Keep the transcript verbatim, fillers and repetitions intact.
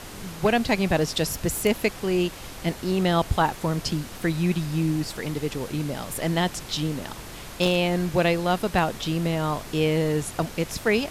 What I'm talking about is just specifically an email platform to, for you to use for individual emails, and that's Gmail. And what I love about Gmail is um, it's free.